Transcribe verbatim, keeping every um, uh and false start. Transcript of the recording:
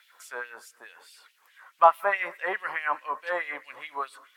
says this. By faith, Abraham obeyed when he was